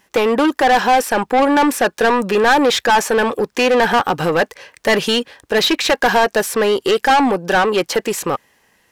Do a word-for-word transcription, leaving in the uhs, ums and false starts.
तेण्डुल्करः सम्पूर्णं सत्रं विना निष्कासनम् उत्तीर्णः अभवत् तर्हि प्रशिक्षकः तस्मै एकां मुद्रां यच्छति स्म।